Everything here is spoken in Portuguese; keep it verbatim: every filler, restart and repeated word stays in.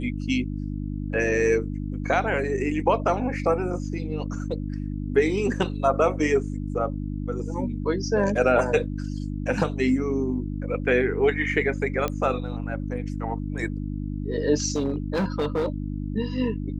de que, é, cara, ele botava umas histórias assim, bem nada a ver, assim, sabe? Mas assim, não, pois é, era, era meio. Era até, hoje chega a ser engraçado, né? Na época a gente ficava com medo. É, sim.